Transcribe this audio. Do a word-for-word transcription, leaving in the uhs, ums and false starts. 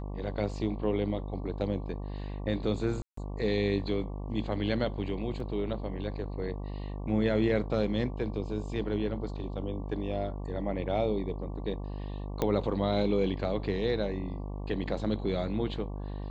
era casi un problema completamente. Entonces, eh, yo, mi familia me apoyó mucho, tuve una familia que fue muy abierta de mente, entonces siempre vieron pues que yo también tenía, era manerado y de pronto que como la forma de lo delicado que era y que en mi casa me cuidaban mucho.